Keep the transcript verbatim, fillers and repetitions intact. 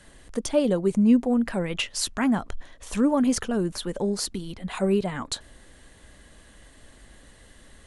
The tailor, with newborn courage, sprang up, threw on his clothes with all speed, and hurried out.